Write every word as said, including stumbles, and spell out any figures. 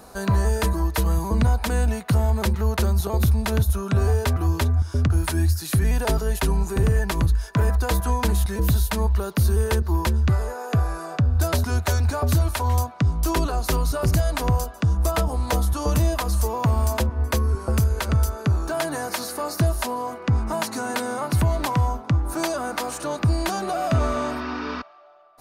Ein Ego, zweihundert Milligramm im Blut, ansonsten bist du leblos. Bewegst dich wieder Richtung Venus. Babe, dass du mich liebst, ist nur Placebo. Das Glück in Kapselform, du lachst aus, hast kein Wort. Warum machst du dir was vor? Dein Herz ist fast davor, hast keine Angst vor morgen. Für ein paar Stunden danach